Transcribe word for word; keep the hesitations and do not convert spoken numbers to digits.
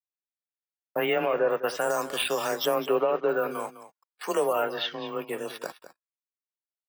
و یه مادر پسرم به شوهر جان دلار دادن و پول با ارزشمون رو گرفتن.